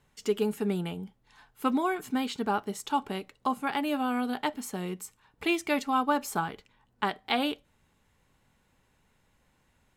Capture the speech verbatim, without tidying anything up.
Digging for Meaning. For more information about this topic, or for any of our other episodes, please go to our website at a